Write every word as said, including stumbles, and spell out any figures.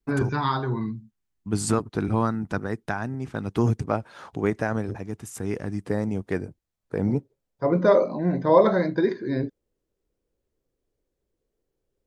تهت. تعلم. بالظبط، اللي هو انت بعدت عني فانا تهت بقى، وبقيت اعمل الحاجات السيئة دي تاني وكده. فاهمني؟ طب انت، مم، طب اقول لك، انت ليك يعني